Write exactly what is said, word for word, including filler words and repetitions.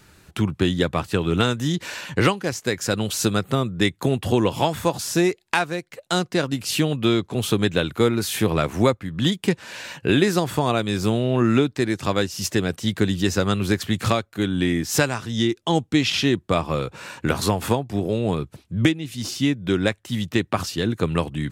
Tout le pays à partir de lundi. Jean Castex annonce ce matin des contrôles renforcés avec interdiction de consommer de l'alcool sur la voie publique. Les enfants à la maison, le télétravail systématique. Olivier Samin nous expliquera que les salariés empêchés par euh, leurs enfants pourront euh, bénéficier de l'activité partielle comme lors du